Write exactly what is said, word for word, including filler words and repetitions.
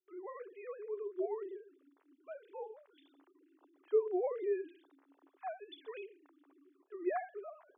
We weren't dealing with a warrior, but folks. Two warriors out in the street to react with us.